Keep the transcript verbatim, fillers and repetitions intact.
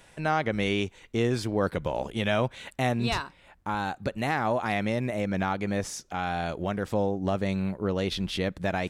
monogamy is workable, you know? And yeah. Uh, but now I am in a monogamous, uh, wonderful, loving relationship that I